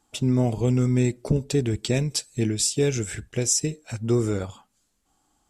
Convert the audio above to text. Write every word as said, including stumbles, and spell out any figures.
Rapidement renommé comté de Kent et le siège fut placé à Dover.